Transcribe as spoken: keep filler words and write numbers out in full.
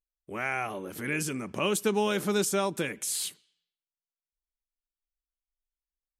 Well, if it isn't the poster boy for the Celtics.